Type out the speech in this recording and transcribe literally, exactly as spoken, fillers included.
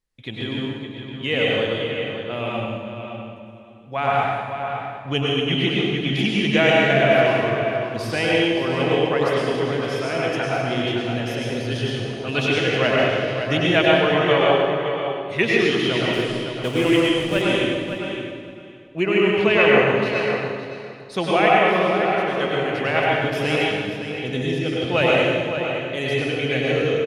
You can do, yeah, but um, why? When, when you can you can keep the guy you have the same or lower price that you're going to sign a top free agent in that same position, unless you're going to draft. Then you have to worry about history of showing that we don't even play. We don't even play our roles. So why are we that we're drafting the same and then he's going to play and it's going to be that good?